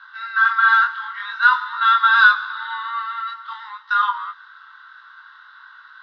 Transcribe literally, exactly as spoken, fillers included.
إنما تجزون ما كنتم تعملون.